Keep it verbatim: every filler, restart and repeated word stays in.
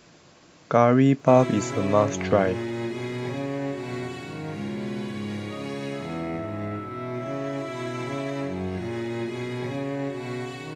Curry puff is a must-try.